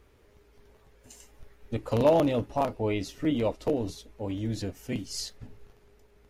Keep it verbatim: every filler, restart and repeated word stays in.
The Colonial Parkway is free of tolls or user fees.